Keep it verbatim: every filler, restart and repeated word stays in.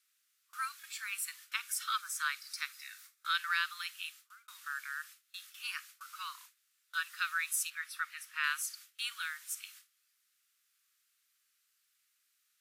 Crow portrays an ex-homicide detective unraveling a brutal murder he can't recall. Uncovering secrets from his past, he learns a